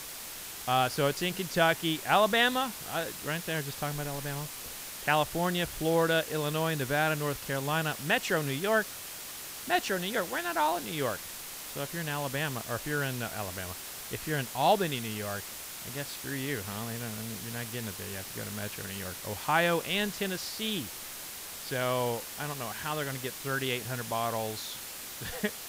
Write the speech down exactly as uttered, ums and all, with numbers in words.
Uh, so it's in Kentucky, Alabama, uh, right there, just talking about Alabama, California, Florida, Illinois, Nevada, North Carolina, Metro New York. Metro New York, we're not all in New York. So if you're in Alabama, or if you're in uh, Alabama, if you're in Albany, New York, I guess screw you, huh? You don't, you're not getting it there. You have to go to Metro New York. Ohio and Tennessee. So I don't know how they're going to get thirty-eight hundred bottles